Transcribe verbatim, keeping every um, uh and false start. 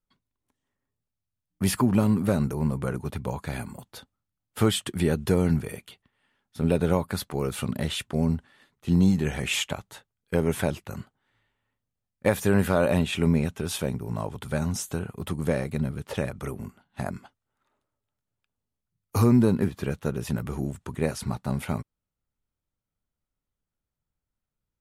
Vid skolan vände hon och började gå tillbaka hemåt. Först via Dörnväg, som ledde raka spåret från Eschborn till Niederhöchstadt, över fälten. Efter ungefär en kilometer svängde hon av åt vänster och tog vägen över Träbron hem. Hunden uträttade sina behov på gräsmattan fram.